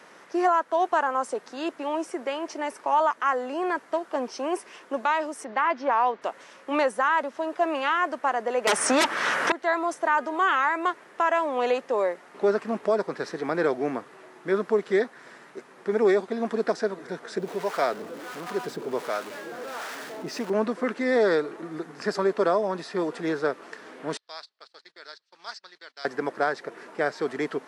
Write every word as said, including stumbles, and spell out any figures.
que relatou para a nossa equipe um incidente na escola Alina Tocantins, no bairro Cidade Alta. O mesário foi encaminhado para a delegacia por ter mostrado uma arma para um eleitor. Coisa que não pode acontecer de maneira alguma, mesmo porque, primeiro erro, que ele não podia ter sido convocado, ele não podia ter sido convocado. E segundo, porque sessão eleitoral, onde se utiliza um espaço para a sua liberdade, a sua máxima liberdade democrática, que é seu direito